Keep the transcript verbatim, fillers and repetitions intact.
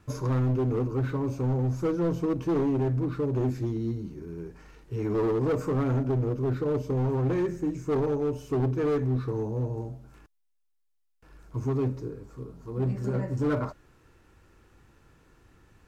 Refrain de notre chanson, faisons sauter les bouchons des filles. Et au refrain de notre chanson, les filles font sauter les bouchons. Il faudrait, faudrait, faudrait, faudrait, faudrait